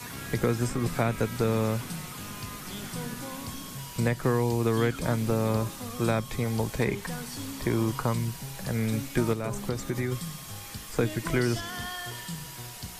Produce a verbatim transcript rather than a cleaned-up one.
because this is the path that the Necro, the Rit, and the lab team will take to come and do the last quest with you. So if you clear this